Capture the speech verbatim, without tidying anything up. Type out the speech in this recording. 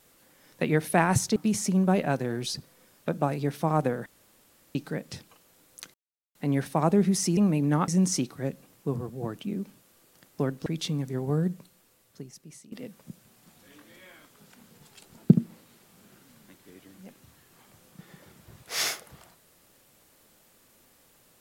that your fasting be seen by others, but by your Father in secret. And your Father who sees may not in secret will reward you. Lord, preaching of your word, please be seated. Amen. Thank you, Adrian. Yep.